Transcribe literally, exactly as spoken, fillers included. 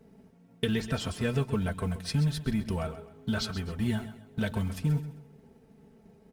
Él está asociado con la conexión espiritual, la sabiduría, la conciencia